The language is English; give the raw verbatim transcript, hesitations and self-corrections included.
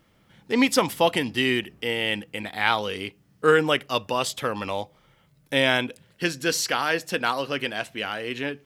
They meet some fucking dude in an alley or in like a bus terminal, and his disguise to not look like an F B I agent